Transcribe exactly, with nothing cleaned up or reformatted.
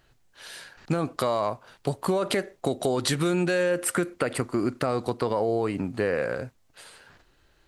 なんか僕は結構こう自分で作った曲歌うことが多いんで、